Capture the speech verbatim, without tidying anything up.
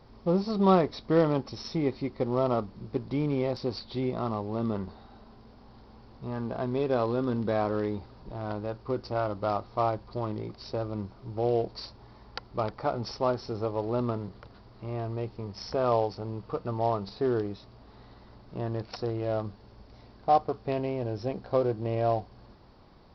Well, this is my experiment to see if you can run a Bedini S S G on a lemon. And I made a lemon battery uh, that puts out about five point eight seven volts by cutting slices of a lemon and making cells and putting them all in series. And it's a um, copper penny and a zinc coated nail